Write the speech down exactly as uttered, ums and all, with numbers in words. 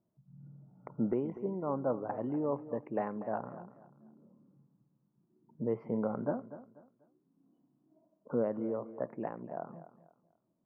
basing on the value of that lambda, basing on the value of that lambda.